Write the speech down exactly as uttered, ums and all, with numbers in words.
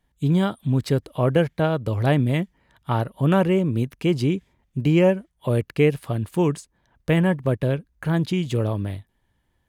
ᱤᱧᱟᱹᱜ ᱢᱩᱪᱟᱹᱫ ᱚᱨᱰᱟᱨᱴᱟᱜ ᱫᱚᱲᱦᱟᱭ ᱢᱮ ᱟᱨ ᱚᱱᱟᱨᱮ ᱢᱤᱛ ᱠᱮᱡᱤ ᱰᱤᱟᱨᱹ ᱳᱭᱮᱴᱠᱮᱨ ᱯᱷᱟᱱᱯᱷᱩᱰᱚᱥ ᱚᱤᱱᱟᱴ ᱵᱟᱨᱟᱴ ᱠᱨᱟᱧᱡᱤ ᱡᱚᱲᱟᱣ ᱢᱮ ᱾